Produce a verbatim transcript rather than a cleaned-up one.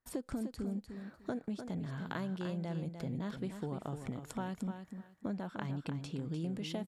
kundtun und mich danach eingehender mit den nach wie vor offenen Fragen und auch einigen Theorien beschäftigen